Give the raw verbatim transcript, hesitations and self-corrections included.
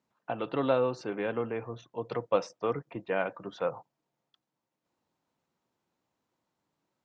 Al otro lado se ve a lo lejos otro pastor que ya ha cruzado.